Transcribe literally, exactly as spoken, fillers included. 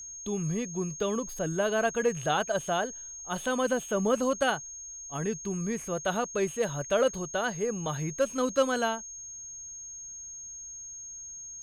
तुम्ही गुंतवणूक सल्लागाराकडे जात असाल असा माझा समज होता आणि तुम्ही स्वतः पैसे हाताळत होता हे माहीतच नव्हतं मला.